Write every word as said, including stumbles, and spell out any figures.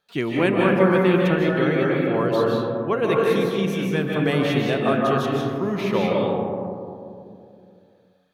Okay, when working with the attorney during a divorce, what are the key pieces of information that are just crucial